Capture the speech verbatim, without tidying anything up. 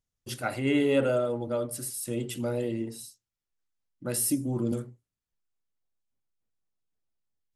de carreira, um lugar onde você se sente mais, mais seguro, né?